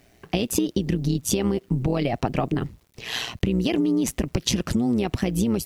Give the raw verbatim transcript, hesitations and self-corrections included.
Эти и другие темы более подробно. Премьер-министр подчеркнул необходимость